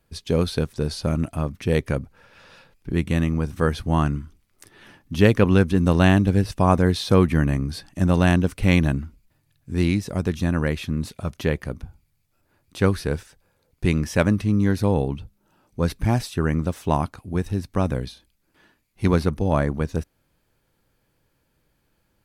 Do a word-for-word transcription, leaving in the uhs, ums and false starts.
Joseph, the son of Jacob, beginning with verse one. Jacob lived in the land of his father's sojournings, in the land of Canaan. These are the generations of Jacob. Joseph, being seventeen years old, was pasturing the flock with his brothers. He was a boy with a